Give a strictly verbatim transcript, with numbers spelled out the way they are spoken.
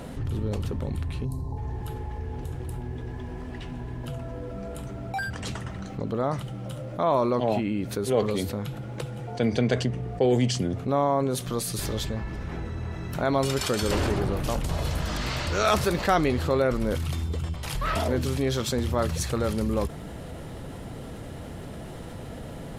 Zrobiłem te bombki. Dobra. O, Loki, o, to jest Loki. Proste. Ten, ten taki połowiczny. No, on jest prosty strasznie. A ja mam zwykłego Lokiego. A ten kamień cholerny. Najtrudniejsza część walki z cholernym Loki.